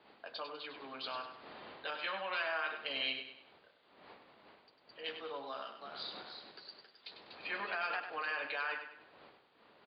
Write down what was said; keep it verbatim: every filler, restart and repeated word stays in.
That's all those rulers on. Now, if you ever want to add a a little uh, less, if you ever add, want to add a guide